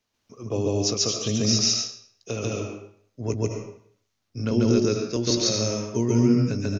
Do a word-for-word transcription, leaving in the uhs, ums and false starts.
about all sorts of things uh, would, would know that those uh, Urim and, and